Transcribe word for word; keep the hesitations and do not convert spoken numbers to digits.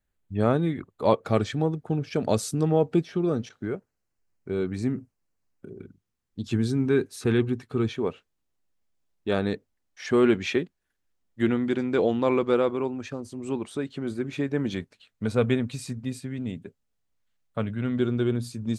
Yani a- karşıma alıp konuşacağım. Aslında muhabbet şuradan çıkıyor. Ee, bizim e, ikimizin de celebrity crush'ı var. Yani şöyle bir şey. Günün birinde onlarla beraber olma şansımız olursa ikimiz de bir şey demeyecektik. Mesela benimki Sydney Sweeney'di. Hani günün birinde benim Sydney